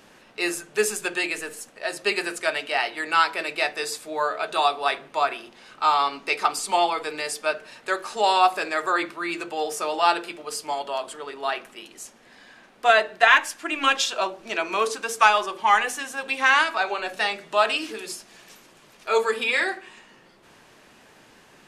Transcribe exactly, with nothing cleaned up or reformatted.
is this is the big as it's as big as it's going to get. You're not going to get this for a dog like Buddy. Um, they come smaller than this, but they're cloth and they're very breathable, so a lot of people with small dogs really like these. But that's pretty much uh, you know, most of the styles of harnesses that we have. I want to thank Buddy, who's over here.